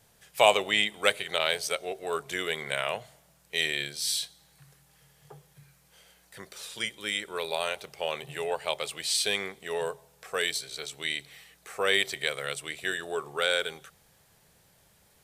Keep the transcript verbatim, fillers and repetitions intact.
Father, we recognize that what we're doing now is completely reliant upon your help as we sing your praises, as we pray together, as we hear your word read and